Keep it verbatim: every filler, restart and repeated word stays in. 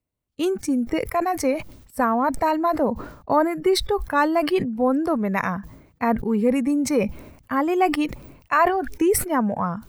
ᱤᱧ ᱪᱤᱱᱛᱟᱹᱜ ᱠᱟᱱᱟ ᱡᱮ ᱥᱟᱶᱟᱨ ᱛᱟᱞᱢᱟ ᱫᱚ ᱚᱱᱤᱨᱫᱤᱥᱴᱚ ᱠᱟᱞ ᱞᱟᱹᱜᱤᱫ ᱵᱚᱱᱫᱚ ᱢᱮᱱᱟᱜᱼᱟ ᱟᱨ ᱩᱭᱦᱟᱹᱨ ᱤᱫᱟᱹᱧ ᱡᱮ ᱟᱞᱮ ᱞᱟᱹᱜᱤᱫ ᱟᱨᱦᱚᱸ ᱛᱤᱥ ᱧᱟᱢᱚᱜᱼᱟ ᱾